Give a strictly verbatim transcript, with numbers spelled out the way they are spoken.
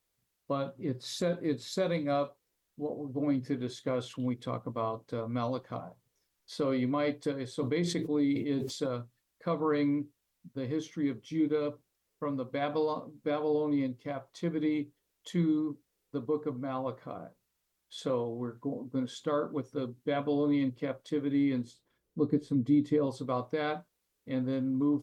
but it's set, it's setting up what we're going to discuss when we talk about uh, Malachi. So you might, uh, so basically it's uh, covering the history of Judah from the Babylon, Babylonian captivity to the book of Malachi. So we're go- going to start with the Babylonian captivity and look at some details about that, and then move